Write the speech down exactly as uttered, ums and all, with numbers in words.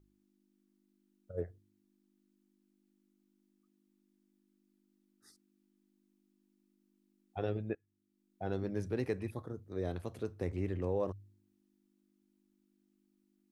أيوه. انا من... انا بالنسبه لي كانت دي فقره، يعني فتره تغيير اللي هو